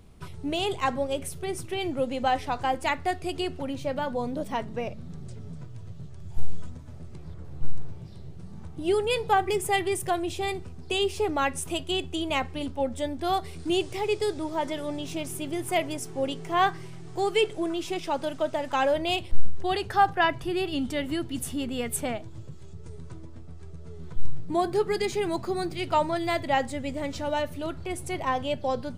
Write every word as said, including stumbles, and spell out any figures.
Mail এবং express train রবিবার সকাল চারটা থেকে পরিষেবা বন্ধ থাকবে। ইউনিয়ন পাবলিক সার্ভিস কমিশন তেইশে মার্চ থেকে তিন এপ্রিল পর্যন্ত নির্ধারিত দু হাজার উনিশের সিভিল সার্ভিস পরীক্ষা কোভিড উনিশের সতর্কতার কারণে পরীক্ষা প্রার্থীদের ইন্টারভিউ পিছিয়ে দিয়েছে। মধ্যপ্রদেশের মুখ্যমন্ত্রী কমলনাথ রাজ্য বিধানসভায় ফ্লোর টেস্টের আগে পদ্ধতি